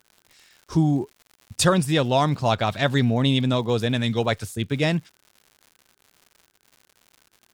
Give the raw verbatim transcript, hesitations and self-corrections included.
who turns the alarm clock off every morning, even though it goes in, and then go back to sleep again.